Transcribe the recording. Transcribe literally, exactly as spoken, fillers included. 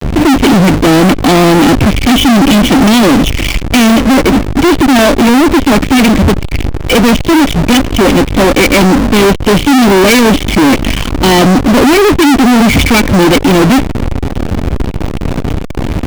Research has done on uh, discussion of ancient knowledge. And first of all, your work is so exciting because there's so much depth to it, and, it's so, and there's, there's so many layers to it. Um, but one of the things that really struck me that, you know, this